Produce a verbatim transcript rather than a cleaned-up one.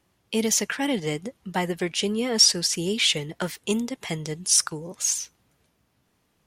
It is accredited by the Virginia Association of Independent Schools.